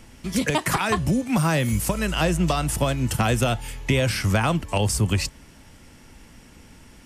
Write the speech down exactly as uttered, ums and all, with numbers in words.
Äh, Karl Bubenheim von den Eisenbahnfreunden Treiser, der schwärmt auch so richtig.